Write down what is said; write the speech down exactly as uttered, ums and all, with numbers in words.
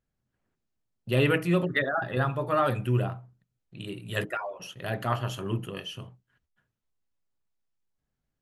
Ya divertido porque era, era un poco la aventura y, y el caos, era el caos absoluto eso.